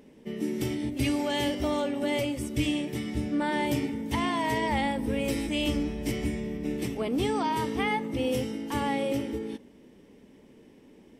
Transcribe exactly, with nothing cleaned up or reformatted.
You will always be my everything. When you are happy, I